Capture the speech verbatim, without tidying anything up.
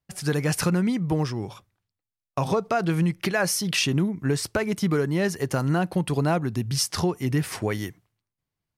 De la gastronomie, bonjour. Repas devenu classique chez nous, le spaghetti bolognaise est un incontournable des bistrots et des foyers.